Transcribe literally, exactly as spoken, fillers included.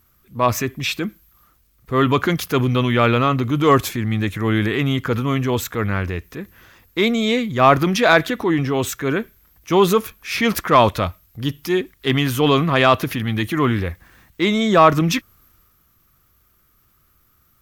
bahsetmiştim. Pearl Buck'ın kitabından uyarlanan The Good Earth filmindeki rolüyle en iyi kadın oyuncu Oscar'ını elde etti. En iyi yardımcı erkek oyuncu Oscar'ı Joseph Schildkraut'a gitti, Emile Zola'nın Hayatı filmindeki rolüyle. En iyi yardımcı